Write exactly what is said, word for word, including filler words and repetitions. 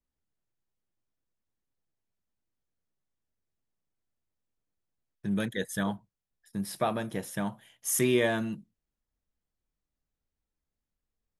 C'est une bonne question. C'est une super bonne question. C'est, euh,